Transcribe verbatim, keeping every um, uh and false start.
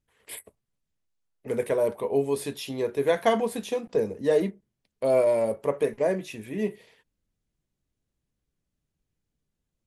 Mas naquela época, ou você tinha T V a cabo ou você tinha antena. E aí, ah, pra pegar M T V,